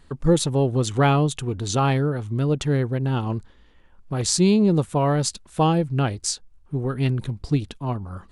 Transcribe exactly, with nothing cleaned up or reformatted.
For Perceval was roused to a desire of military renown by seeing in the forest five knights who were in complete armor.